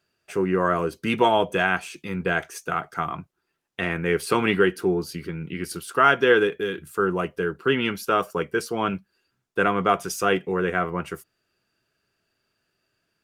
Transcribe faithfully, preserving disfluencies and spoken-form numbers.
actual U R L is b ball dash index dot com. And they have so many great tools. You can you can subscribe there that, that for like their premium stuff like this one that I'm about to cite, or they have a bunch of